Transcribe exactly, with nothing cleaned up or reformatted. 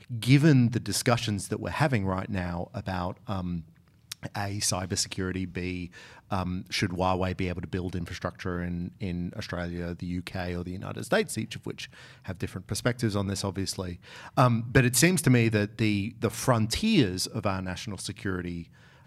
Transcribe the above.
given the discussions that we're having right now about um, A, cybersecurity, B, um, should Huawei be able to build infrastructure in, in Australia, the U K, or the United States, each of which have different perspectives on this, obviously. Um, but it seems to me that the, the frontiers of our national security